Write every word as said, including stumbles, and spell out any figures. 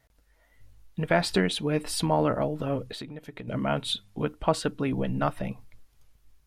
Investors with smaller although significant amounts would possibly win nothing.